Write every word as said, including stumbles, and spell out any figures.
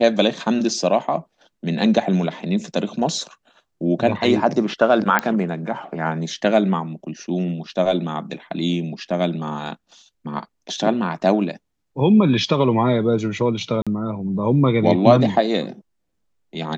شايف بليغ حمدي الصراحة من أنجح الملحنين في تاريخ مصر، ده وكان أي حقيقي. حد بيشتغل معاه كان بينجحه. يعني اشتغل مع أم كلثوم، واشتغل مع عبد الحليم، واشتغل مع مع اشتغل مع عتاولة. هم اللي اشتغلوا معايا يا باشا، مش هو اللي اشتغل معاهم، ده هم كانوا والله دي يتمنوا. حقيقة. يعني